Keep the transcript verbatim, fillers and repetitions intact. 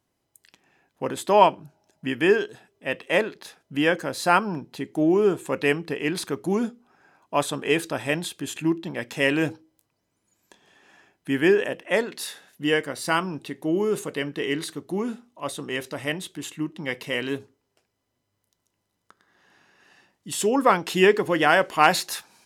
hvor det står, vi ved, at alt virker sammen til gode for dem, der elsker Gud, og som efter hans beslutning er kaldet. Vi ved, at alt virker sammen til gode for dem, der elsker Gud, og som efter hans beslutning er kaldet. I Solvang Kirke, hvor jeg er præst,